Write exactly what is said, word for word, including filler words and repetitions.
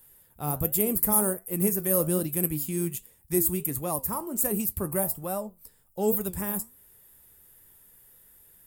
Uh, but James Conner and his availability going to be huge this week as well. Tomlin said he's progressed well over the past